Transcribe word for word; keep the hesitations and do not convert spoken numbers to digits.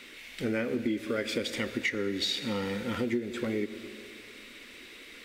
And that would be for excess temperatures, uh, one hundred twenty